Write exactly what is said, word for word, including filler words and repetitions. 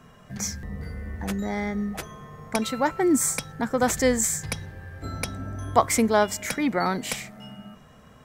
And then a bunch of weapons. Knuckle dusters, boxing gloves, tree branch.